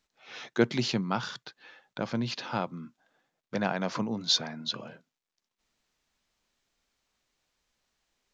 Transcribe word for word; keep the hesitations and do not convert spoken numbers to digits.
Göttliche Macht darf er nicht haben, wenn er einer von uns sein soll.